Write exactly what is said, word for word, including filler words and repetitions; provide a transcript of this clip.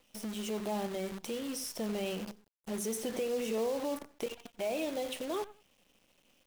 de jogar, né? Tem isso também. Às vezes tu tem o jogo, tem ideia, né? Tipo, não,